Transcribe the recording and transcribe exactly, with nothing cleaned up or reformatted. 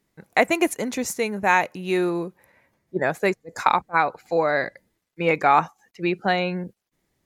I think it's interesting that you, you know, it's like the cop out for Mia Goth to be playing